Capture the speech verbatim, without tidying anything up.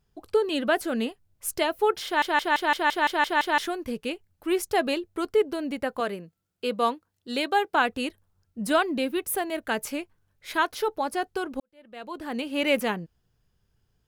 উক্ত নির্বাচনে স্ট্যাফোর্ডশায়ার আসন থেকে ক্রিস্টাবেল প্রতিদ্বন্দ্বিতা করেন এবং লেবার পার্টির জন ডেভিডসনের কাছে সাতশো পঁচাত্তর ভোটের ব্যবধানে হেরে যান।